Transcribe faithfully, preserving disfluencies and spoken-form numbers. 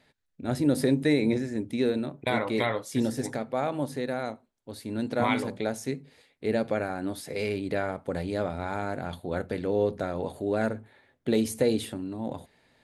más inocente en ese sentido, ¿no? De Claro, que claro, sí, si sí, nos sí. escapábamos era, o si no entrábamos a Malo. clase, era para, no sé, ir a por ahí a vagar, a jugar pelota o a jugar PlayStation, ¿no?